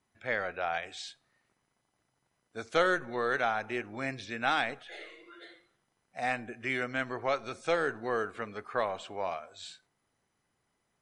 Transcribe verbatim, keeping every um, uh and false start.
paradise. The third word I did Wednesday night. And do you remember what the third word from the cross was?